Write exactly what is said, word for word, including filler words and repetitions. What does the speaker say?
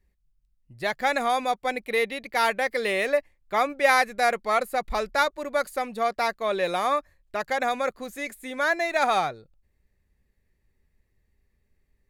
जखन हम अपन क्रेडिट कार्डक लेल कम ब्याज दर पर सफलतापूर्वक समझौता कऽ लेलहुँ तखन हमर खुसीक सीमा नहि रहल।